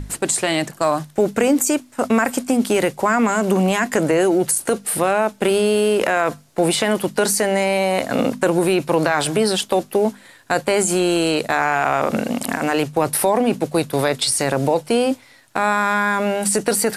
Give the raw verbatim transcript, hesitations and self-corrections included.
впечатление такова? По принцип, маркетинг и реклама до някъде отстъпва при а, повишеното търсене, търгови и продажби, защото а, тези а, нали, платформи, по които вече се работи, а, се търсят